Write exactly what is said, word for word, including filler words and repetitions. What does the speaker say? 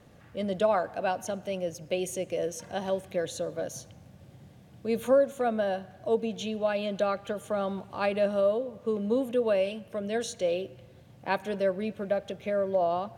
in the dark about something as basic as a healthcare service. We've heard from a O B G Y N doctor from Idaho who moved away from their state after their reproductive care law